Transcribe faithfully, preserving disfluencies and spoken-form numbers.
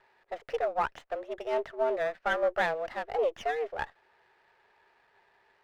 As Peter watched them, he began to wonder if Farmer Brown would have any cherries left.